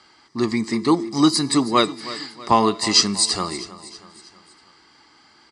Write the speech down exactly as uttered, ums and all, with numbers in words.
living thing. Don't listen to what politicians tell you.